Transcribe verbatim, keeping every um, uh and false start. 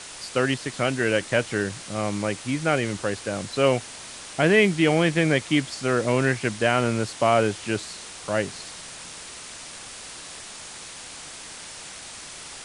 It's thirty-six hundred at catcher. Um, like he's not even priced down. So I think the only thing that keeps their ownership down in this spot is just price.